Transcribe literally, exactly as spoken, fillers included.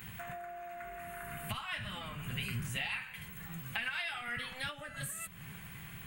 Five of them to be exact. And I already know what the